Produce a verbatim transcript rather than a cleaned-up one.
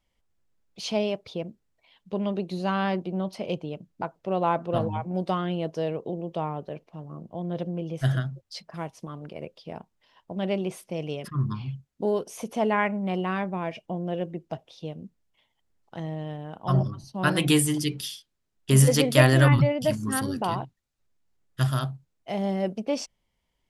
şey yapayım. Bunu bir güzel bir nota edeyim. Bak buralar buralar Tamam. Mudanya'dır, Uludağ'dır falan. Onların bir Aha, listesini çıkartmam gerekiyor. Onları listeleyeyim. tamam. Bu siteler neler var onlara bir bakayım. Ee, ondan Tamam. Ben de sonra gezilecek gezilecek gezilecek yerlere yerleri de bakayım sen Bursa'daki. bak. Aha. Ee, bir de